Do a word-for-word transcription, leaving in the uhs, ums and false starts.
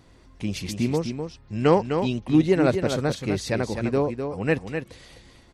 que insistimos, no incluyen a las personas que se han acogido a un ERTE.